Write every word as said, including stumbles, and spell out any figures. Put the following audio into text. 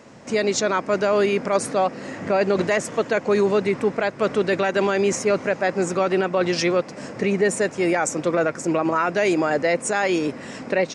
Tijanića napadao i prosto kao jednog despota koji uvodi tu pretplatu da gledamo emisije od pre petnaest godina, Bolji život trideset, jer ja sam to gledala kad sam bila mlada i moja deca i treća